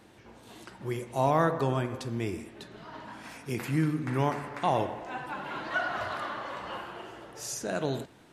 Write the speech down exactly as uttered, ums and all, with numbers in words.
We are going to meet. If you nor... Oh. Settled.